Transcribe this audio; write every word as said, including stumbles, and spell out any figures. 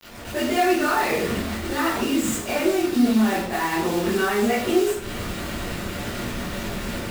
But there we go. That is everything my bag organizer is.